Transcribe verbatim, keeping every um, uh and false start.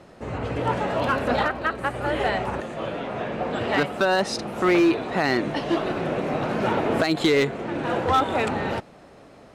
The first free pen. Thank you. Welcome.